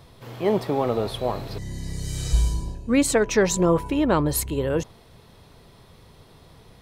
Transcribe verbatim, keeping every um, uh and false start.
into one of those swarms. Researchers know female mosquitoes